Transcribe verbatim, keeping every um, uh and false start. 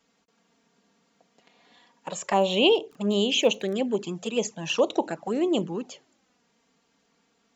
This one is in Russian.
Расскажи мне еще что-нибудь, интересную шутку какую-нибудь.